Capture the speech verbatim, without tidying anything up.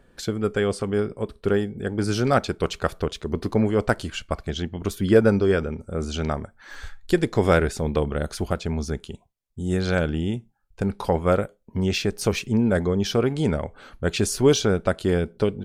krzywdę tej osobie, od której jakby zżynacie toczka w toczkę, bo tylko mówię o takich przypadkach, jeżeli po prostu jeden do jeden zżynamy. Kiedy covery są dobre, jak słuchacie muzyki? Jeżeli ten cover niesie coś innego niż oryginał. Bo jak się słyszy takie to,